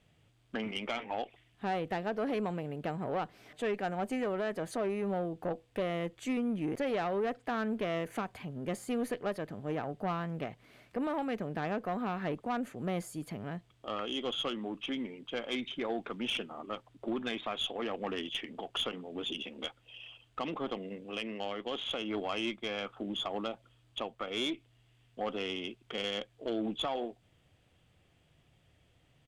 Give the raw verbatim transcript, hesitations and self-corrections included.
明年更好。係，大家都希望明年更好啊！最近我知道咧，就稅務局嘅專員，即係有一單嘅法庭嘅消息咧，就同佢有關嘅。咁啊，可唔可以同大家講下係關乎咩事情咧？誒、呃，呢、這個稅務專員即係 A T O Commissioner 咧，管理晒所有我哋全國稅務嘅事情嘅。咁佢同另外嗰四位嘅副手咧，就俾我哋嘅澳洲